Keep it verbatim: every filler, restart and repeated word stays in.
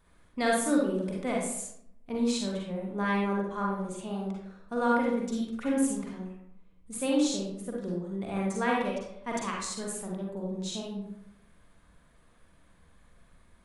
Now, Sylvie, look at this." And he showed her, lying on the palm of his hand, a locket of a deep crimson color, the same shape as the blue one, and, like it, attached to a slender golden chain.